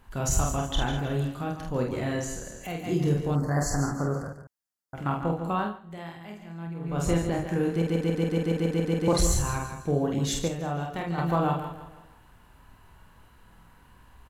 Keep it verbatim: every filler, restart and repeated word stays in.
a szabadságjaikat, hogy ez egy időpontra eszenek adott napokkal, de egyre nagyobb az érdeklődés országból is. Például a tegnap valaki